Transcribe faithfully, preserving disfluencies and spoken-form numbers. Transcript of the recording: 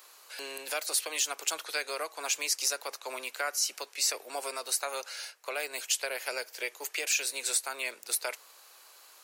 Warto wspomnieć, że na początku tego roku nasz Miejski Zakład Komunikacji podpisał umowę na dostawę kolejnych czterech elektryków. Pierwszy z nich zostanie dostarczony